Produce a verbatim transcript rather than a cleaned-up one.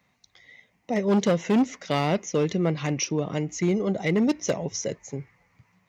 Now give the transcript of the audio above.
Bei unter fünf Grad sollte man Handschuhe anziehen und eine Mütze aufsetzen.